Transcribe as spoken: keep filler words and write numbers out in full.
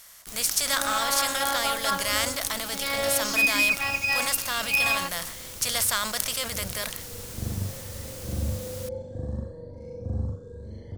നിശ്ചിത ആവശ്യങ്ങൾക്കായുള്ള ഗ്രാന്റ് അനുവദിക്കുന്ന സമ്പ്രദായം പുനഃസ്ഥാപിക്കണമെന്ന് ചില സാമ്പത്തിക വിദഗ്ധർ